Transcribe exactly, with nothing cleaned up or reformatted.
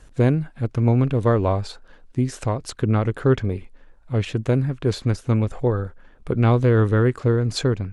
Then, at the moment of our loss, these thoughts could not occur to me. I should then have dismissed them with horror, but now they are very clear and certain.